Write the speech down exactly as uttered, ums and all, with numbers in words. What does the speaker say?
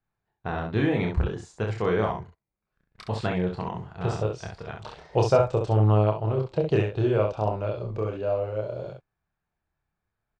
Du är ju ingen polis, det förstår ju jag. Och slänger ut honom Precis. efter det. Och sättet hon, hon upptäcker det, det är ju att han börjar